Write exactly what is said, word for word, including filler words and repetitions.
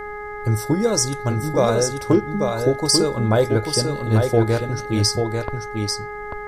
Im Frühjahr sieht man überall Tulpen, Krokusse und Maiglöckchen in den Vorgärten sprießen.